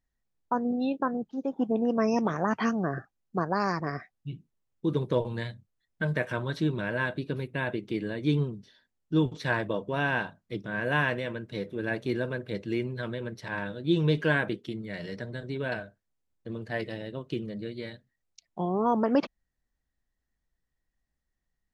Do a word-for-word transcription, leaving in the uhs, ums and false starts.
ตอนนี้ตอนนี้พี่ได้กินในนี่ไหมอะหม่าล่าทั่งอะหม่าล่านะนี่พูดตรงๆนะตั้งแต่คำว่าชื่อหมาล่าพี่ก็ไม่กล้าไปกินแล้วยิ่งลูกชายบอกว่าไอ้หมาล่าเนี่ยมันเผ็ดเวลากินแล้วมันเผ็ดลิ้นทำให้มันชาก็ยิ่งไม่กล้าไปกินใหญ่เลยทั้งๆที่ว่าในเมืองไทยใครๆก็กินกันเยอะแยะอ๋อมันไม่